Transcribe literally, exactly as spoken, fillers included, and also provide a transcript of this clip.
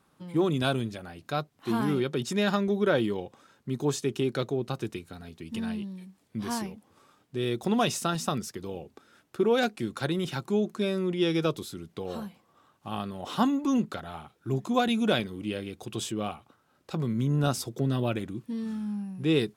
ようになるんじゃないかっていう、うんはい、やっぱりいちねんはんごぐらいを見越して計画を立てていかないといけないんですよ、うんはい、でこの前試算したんですけどプロ野球仮にひゃくおくえん売り上げだとすると、はい、あの半分からろくわりぐらいの売り上げ今年は多分みんな損なわれる、うん、で